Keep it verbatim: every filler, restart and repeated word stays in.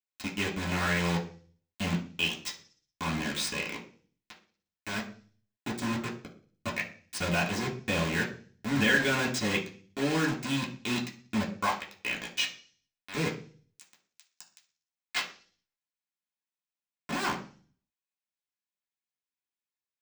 to give Memorial an eight on their save. Okay? Okay, so that is a failure. And they're going to take four d eight necrotic damage. Good. Wow.